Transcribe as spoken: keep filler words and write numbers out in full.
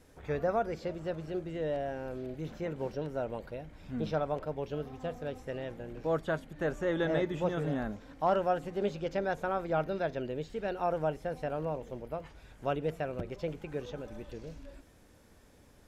Köyde var da işte bize bizim bir, bir iki yıl borcumuz var bankaya. Hı. İnşallah banka borcumuz biterse belki seneye evlenir. Borç harç biterse evlenmeyi evet, düşünüyorsun yani. Ağrı valisi demiş ki geçen ben sana yardım vereceğim demişti. Ben Ağrı valisine selamlar olsun buradan. Vali Bey selamlar. Geçen gittik görüşemedik bir türlü.